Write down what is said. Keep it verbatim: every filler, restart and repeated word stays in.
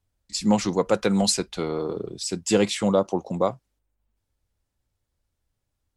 effectivement, je ne vois pas tellement cette, euh, cette direction-là pour le combat.